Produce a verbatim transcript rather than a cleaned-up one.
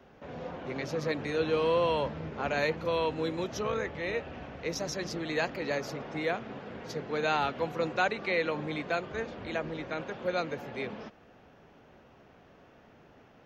Y en ese sentido yo agradezco muy mucho de que esa sensibilidad que ya existía se pueda confrontar y que los militantes y las militantes puedan decidir.